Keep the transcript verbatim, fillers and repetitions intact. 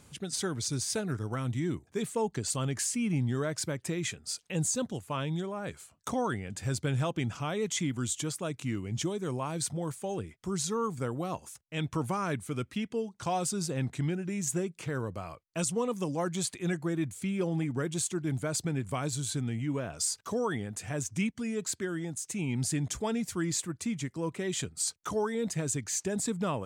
Management services centered around you. They focus on exceeding your expectations and simplifying your life. Corient has been helping high achievers just like you enjoy their lives more fully, preserve their wealth, and provide for the people, causes, and communities they care about. As one of the largest integrated fee-only registered investment advisors in the U S, Corient has deeply experienced teams in twenty-three strategic locations. Corient has extensive knowledge